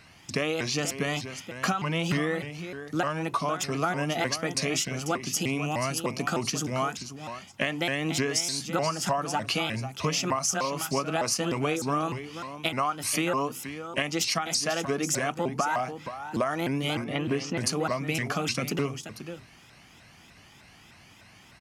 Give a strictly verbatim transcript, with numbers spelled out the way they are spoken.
They has just been coming in here, learning the culture, learning the expectations, what the team wants, what the coaches want, and then just going as hard as I can, pushing myself, whether that's in the weight room and on the field, and just trying to set a good example by learning and, and listening to what I'm being coached up to do.